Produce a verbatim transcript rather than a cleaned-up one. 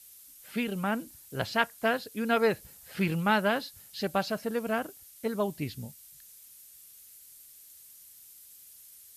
firman las actas y una vez firmadas se pasa a celebrar el bautismo.